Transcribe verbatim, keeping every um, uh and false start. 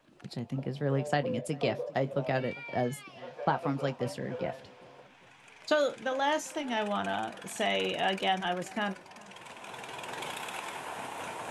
which I think is really exciting. It's a gift. I look at it as platforms like this are a gift. So the last thing I want to say, again, I was kind of